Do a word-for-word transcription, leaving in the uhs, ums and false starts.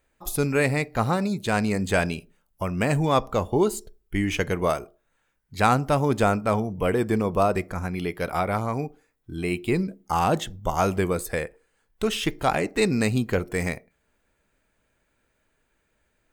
आप सुन रहे हैं कहानी जानी अनजानी और मैं हूं आपका होस्ट पीयूष अग्रवाल। जानता हूं जानता हूं बड़े दिनों बाद एक कहानी लेकर आ रहा हूं, लेकिन आज बाल दिवस है तो शिकायतें नहीं करते हैं।